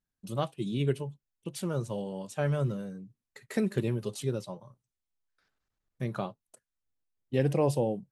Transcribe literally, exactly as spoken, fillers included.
눈앞에 이익을 쫓, 쫓으면서 살면은 그 큰 그림을 놓치게 되잖아. 그러니까 예를 들어서